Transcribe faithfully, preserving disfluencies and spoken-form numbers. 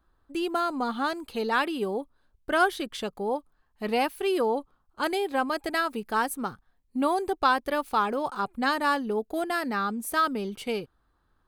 યાદીમાં મહાન ખેલાડીઓ, પ્રશિક્ષકો, રેફરીઓ અને રમતના વિકાસમાં નોંધપાત્ર ફાળો આપનારા લોકોના નામ સામેલ છે.